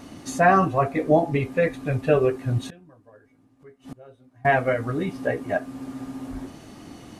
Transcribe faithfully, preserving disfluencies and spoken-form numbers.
sounds like it won't be fixed until the consumer version, which doesn't have a release date yet.